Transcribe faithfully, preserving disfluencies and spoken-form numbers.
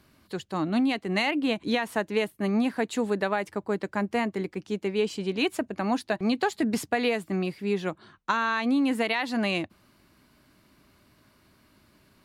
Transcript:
То, что, ну, нет энергии, я, соответственно, не хочу выдавать какой-то контент или какие-то вещи делиться, потому что не то, что бесполезными их вижу, а они не заряжены.